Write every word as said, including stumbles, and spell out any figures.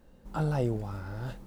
อะไรวะ